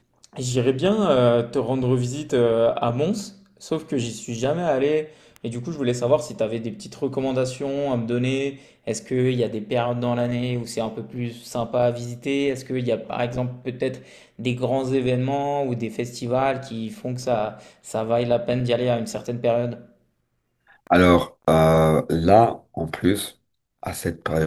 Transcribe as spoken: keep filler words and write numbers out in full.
J'irais bien euh, te rendre visite euh, à Mons, sauf que j'y suis jamais allé. Et du coup, je voulais savoir si tu avais des petites recommandations à me donner. Est-ce qu'il y a des périodes dans l'année où c'est un peu plus sympa à visiter? Est-ce qu'il y a par exemple peut-être des grands événements ou des festivals qui font que ça, ça vaille la peine d'y aller à une certaine période? Alors euh, là, en plus, à cette